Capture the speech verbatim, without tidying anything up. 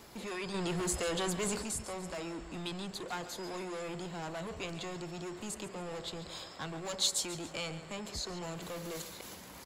If you're already in the hostel, just basically stuff that you, you may need to add to what you already have. I hope you enjoyed the video. Please keep on watching and watch till the end. Thank you so much. God bless you.